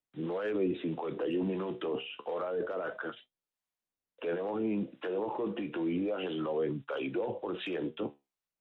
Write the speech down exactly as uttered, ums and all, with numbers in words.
nueve y cincuenta y un minutos, hora de Caracas, tenemos, tenemos constituidas el noventa y dos por ciento